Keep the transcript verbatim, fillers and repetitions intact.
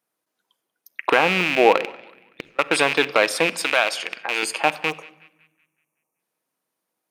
Grand Boy is represented by Saint Sebastian as his Catholic